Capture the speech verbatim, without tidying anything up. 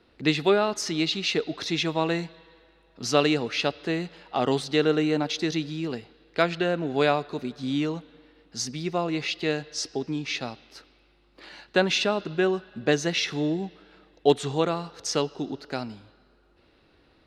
Když vojáci Ježíše ukřižovali, vzali jeho šaty a rozdělili je na čtyři díly. Každému vojákovi díl zbýval ještě spodní šat. Ten šat byl beze švů, od zhora v celku utkaný.